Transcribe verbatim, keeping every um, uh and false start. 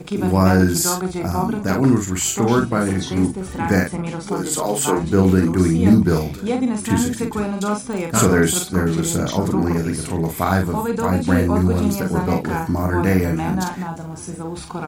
was, um, that one was restored by a group that was also building, doing new build two sixty-two. So there's, there was uh, ultimately, I think, a total of five of five brand new ones that were built with modern day engines.